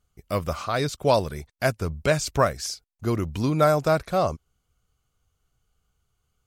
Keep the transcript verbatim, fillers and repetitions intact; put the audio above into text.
of the highest quality at the best price. Go to Blue Nile dot com.